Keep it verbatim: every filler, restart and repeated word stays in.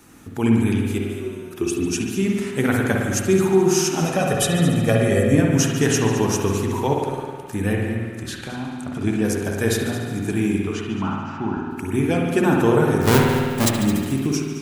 Πολύ μικρή ηλικία εκτός στη μουσική, έγραφε κάποιους στίχους, ανακάτεψε με την καλή έννοια μουσικές όπως το hip hop, τη reggae, τη ska. Από το δύο χιλιάδες δεκατέσσερα ιδρύει το σχήμα Full του Ρίγα και να τώρα εδώ μας την ειδική τους